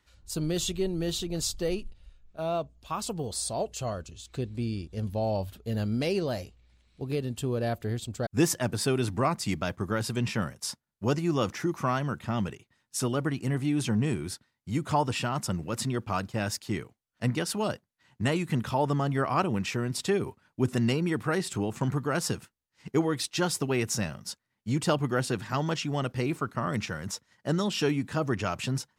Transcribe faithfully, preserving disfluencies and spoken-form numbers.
some Michigan, Michigan State. Uh, possible assault charges could be involved in a melee. We'll get into it after. Here's some traffic. This episode is brought to you by Progressive Insurance. Whether you love true crime or comedy, celebrity interviews or news, you call the shots on what's in your podcast queue. And guess what? Now you can call them on your auto insurance too with the Name Your Price tool from Progressive. It works just the way it sounds. You tell Progressive how much you want to pay for car insurance, and they'll show you coverage options